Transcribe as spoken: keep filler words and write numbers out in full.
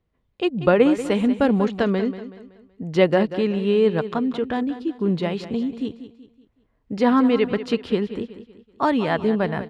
ایک بڑے صحن پر مشتمل جگہ کے لیے رقم جٹانے کی گنجائش نہیں تھی جہاں میرے بچے کھیلتے اور یادیں بناتے۔